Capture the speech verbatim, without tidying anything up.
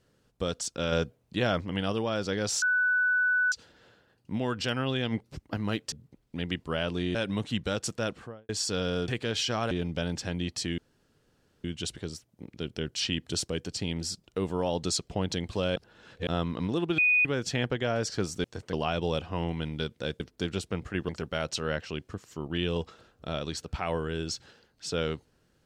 But uh, yeah, I mean, otherwise, I guess more generally, I'm I might maybe Bradley at Mookie Betts at that price. Uh, take a shot at and Benintendi too, just because they're, they're cheap despite the team's overall disappointing play. Um, I'm a little bit by the Tampa guys because they, they're reliable at home and it, they've just been pretty. Their bats are actually for real. Uh, at least the power is. So